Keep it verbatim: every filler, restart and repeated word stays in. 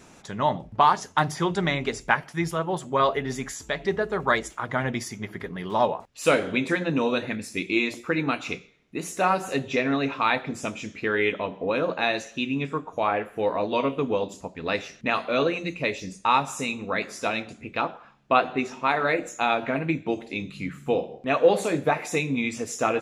to normal. But until demand gets back to these levels, well, it is expected that the rates are going to be significantly lower. So winter in the Northern Hemisphere is pretty much it. This starts a generally higher consumption period of oil as heating is required for a lot of the world's population. Now, early indications are seeing rates starting to pick up, but these high rates are going to be booked in Q four. Now, also vaccine news has started